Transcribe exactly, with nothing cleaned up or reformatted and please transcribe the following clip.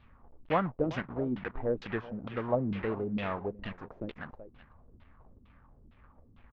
One doesn't read the Paris edition of the London Daily Mail with tense excitement.